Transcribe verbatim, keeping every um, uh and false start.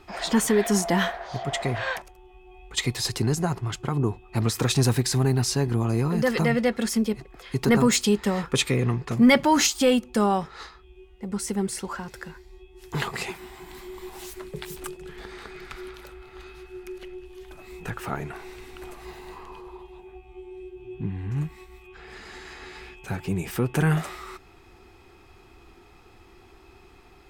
Možná se mi to zdá. No, počkej. Počkej, to se ti nezdá, máš pravdu. Já byl strašně zafixovaný na ségru, ale jo, je Dav- to tam. Davide, prosím tě, je to nepouštěj tam. to. Počkej, jenom tam. Nepouštěj to. Nebo si vem sluchátka. OK. Tak fajn. Mhm. Tak jiný filtr.